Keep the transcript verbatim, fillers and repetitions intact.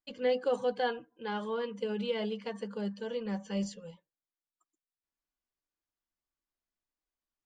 Nik nahiko jotan nagoen teoria elikatzeko etorri natzaizue.